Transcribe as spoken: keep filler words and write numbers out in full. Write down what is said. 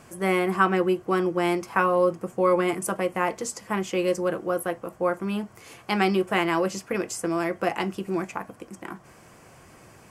then how my week one went, how the before went, and stuff like that, just to kind of show you guys what it was like before for me, and my new plan now, which is pretty much similar, but I'm keeping more track of things now.